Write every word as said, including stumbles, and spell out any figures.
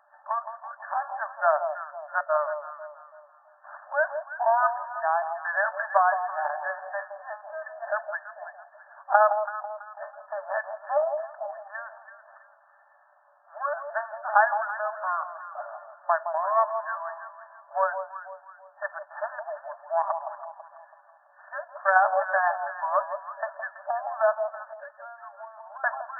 Grab a MacBook and just pull it up